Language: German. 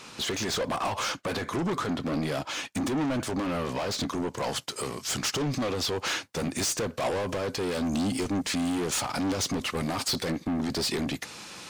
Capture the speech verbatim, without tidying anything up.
Das ist wirklich so. Aber auch bei der Grube könnte man ja, in dem Moment, wo man weiß, eine Grube braucht äh, fünf Stunden oder so, dann ist der Bauarbeiter ja nie irgendwie veranlasst, mal drüber nachzudenken, wie das irgendwie